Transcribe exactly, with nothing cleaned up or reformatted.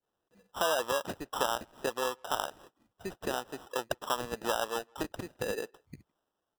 However, it is charged several times. His chances of becoming a driver quickly faded.